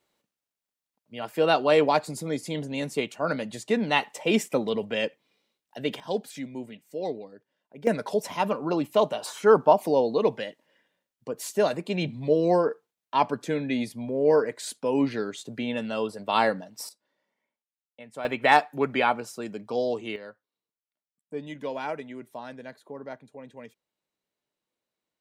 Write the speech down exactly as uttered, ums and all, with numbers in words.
You know, I feel that way watching some of these teams in the N C double A tournament. Just getting that taste a little bit, I think, helps you moving forward. Again, the Colts haven't really felt that. Sure, Buffalo a little bit, but still, I think you need more opportunities, more exposures to being in those environments. And so I think that would be obviously the goal here. Then you'd go out and you would find the next quarterback in twenty twenty-three.